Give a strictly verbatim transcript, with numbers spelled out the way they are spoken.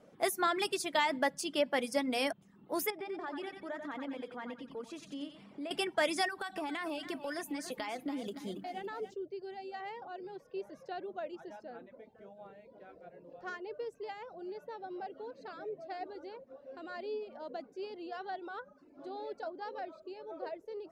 इस मामले की शिकायत बच्ची के परिजन ने उसी दिन भागीरथपुरा थाने में लिखवाने की कोशिश की, लेकिन परिजनों का कहना है कि पुलिस ने शिकायत नहीं लिखी। मेरा नाम श्रुति गुरैया है और मैं उसकी सिस्टर हूँ, बड़ी सिस्टर। थाने पे क्यों आए, क्या कारण हुआ? थाने पे इसलिए आए, उन्नीस नवंबर को शाम छह बजे हमारी बच्ची रिया वर्मा जो चौदह वर्ष की है वो घर से